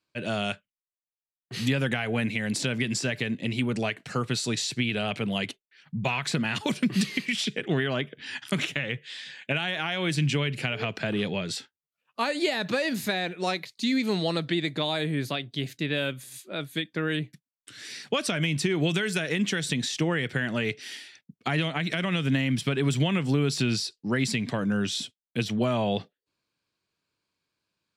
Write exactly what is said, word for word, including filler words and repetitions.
uh, the other guy win here instead of getting second, and he would like purposely speed up and like box him out and do shit where you're like, okay. And I, I always enjoyed kind of how petty it was. Uh, yeah, but in fair, like, do you even want to be the guy who's like gifted a, a victory? What's I mean too? Well, there's that interesting story. Apparently, I don't, I, I don't know the names, but it was one of Lewis's racing partners as well.